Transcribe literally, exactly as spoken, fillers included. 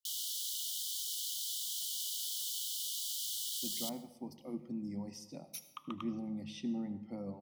The driver forced open the oyster, revealing a shimmering pearl.